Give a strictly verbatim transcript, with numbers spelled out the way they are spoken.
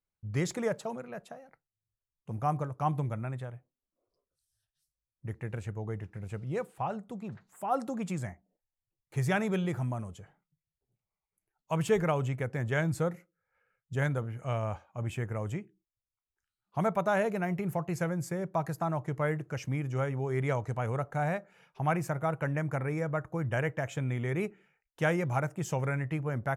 دیش کے لیے اچھا ہو میرے لیے اچھا ہے یار, تم کام کر لو. کام تم کرنا نہیں چاہ رہے, ڈکٹیٹرشپ ہو گئی, ڈکٹیٹرشپ, یہ فالتو کی فالتو کی چیزیں, کھسیانی بلی کھمبا نوچے. ابھیشیک راؤ جی کہتے ہیں جے ہند سر, جے ہند ابھیشیک راؤ جی. ہمیں پتا ہے کہ نائنٹین فورٹی سیون سے پاکستان آکوپائڈ کشمیر جو ہے وہ ایریا آکوپائی ہو رکھا ہے. ہماری سرکار کنڈیم کر رہی ہے بٹ کوئی ڈائریکٹ ایکشن نہیں لے رہی. کیا یہ بھارت کی سوورینٹی کو امپیکٹ